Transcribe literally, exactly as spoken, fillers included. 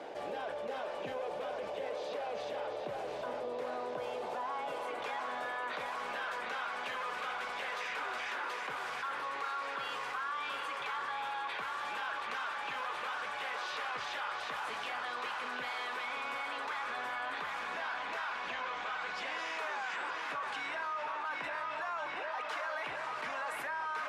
Knock, knock, you about to get shell shocked. Oh, when we ride together. Knock, knock, you about to get shell shocked. Oh, when we ride together. Knock, knock, you about to get shell shocked. Together we can bear any weather. Knock, knock, you about to get shell shocked. Tokyo, I'm a damn low. I kill it. Good as time,